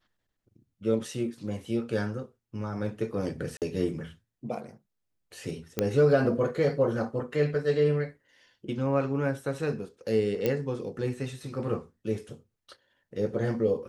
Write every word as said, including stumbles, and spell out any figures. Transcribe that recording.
Yo sí me sigo quedando nuevamente con el P C Gamer. Vale. Sí, se me sigo quedando. ¿Por qué? Por, o sea, ¿por qué el P C Gamer y no alguna de estas Xbox, eh, Xbox o PlayStation cinco Pro? Listo. Eh, por ejemplo,